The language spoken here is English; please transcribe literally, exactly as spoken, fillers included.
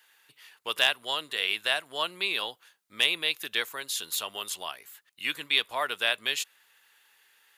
But that one day, that one meal, may make the difference in someone's life. You can be a part of that mission.